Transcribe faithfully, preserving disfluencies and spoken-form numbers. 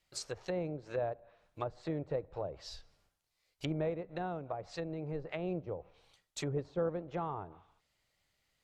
the things that must soon take place. He made it known by sending his angel to his servant John,